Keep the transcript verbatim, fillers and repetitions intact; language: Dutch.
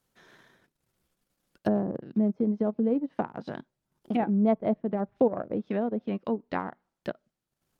uh, mensen in dezelfde levensfase. Of ja. net even daarvoor, weet je wel. Dat je denkt, oh, daar, dat,